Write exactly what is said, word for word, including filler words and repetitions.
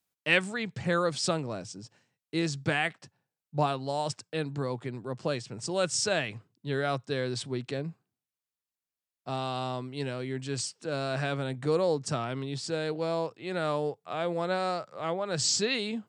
every pair of sunglasses is backed by lost and broken replacements. So let's say you're out there this weekend. Um, you know, you're just uh, having a good old time, and you say, "Well, you know, I wanna, I wanna see